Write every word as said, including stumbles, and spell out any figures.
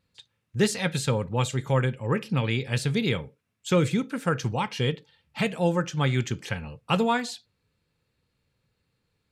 This episode was recorded originally as a video, so if you'd prefer to watch it, head over to my YouTube channel. Otherwise,